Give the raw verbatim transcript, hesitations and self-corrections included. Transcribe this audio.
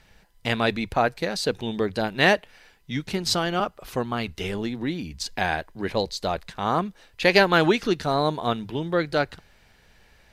M I B Podcasts at Bloomberg dot net. You can sign up for my daily reads at Ritholtz dot com. Check out my weekly column on Bloomberg dot com.